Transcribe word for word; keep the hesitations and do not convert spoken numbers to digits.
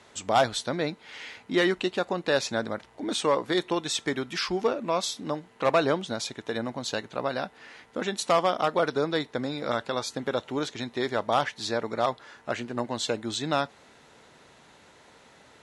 bairros também. E aí o que, que acontece, né, Ademar? Começou a ver todo esse período de chuva, nós não trabalhamos, né, a Secretaria não consegue trabalhar, então a gente estava aguardando aí também aquelas temperaturas que a gente teve abaixo de zero grau, a gente não consegue usinar.